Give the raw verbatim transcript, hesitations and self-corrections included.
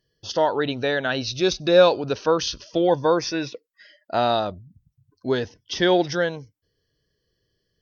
Start reading there. Now, he's just dealt with the first four verses uh, with children